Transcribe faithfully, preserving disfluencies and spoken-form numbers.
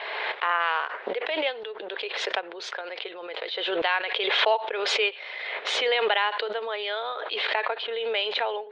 a, dependendo do, do que, que você está buscando naquele momento, vai te ajudar naquele foco para você se lembrar toda manhã e ficar com aquilo em mente ao longo